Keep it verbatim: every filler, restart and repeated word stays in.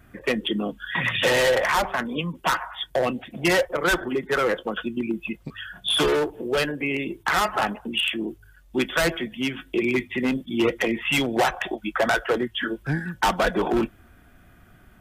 you know, uh, has an impact on their regulatory responsibility. So when they have an issue, we try to give a listening ear and see what we can actually do mm-hmm. about the whole